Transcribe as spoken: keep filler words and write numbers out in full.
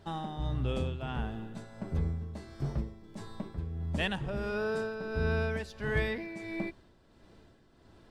on the line. Then hurry straight